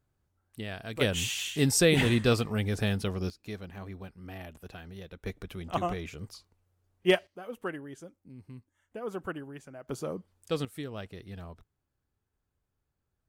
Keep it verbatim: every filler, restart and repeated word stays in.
Yeah, again, sh- insane that he doesn't wring his hands over this, given how he went mad the time he had to pick between two uh-huh. patients. Yeah, that was pretty recent. Mm-hmm. That was a pretty recent episode. Doesn't feel like it, you know.